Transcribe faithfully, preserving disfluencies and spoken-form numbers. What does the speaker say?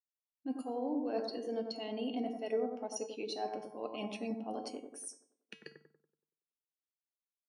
McCall worked as an attorney and a federal prosecutor before entering politics.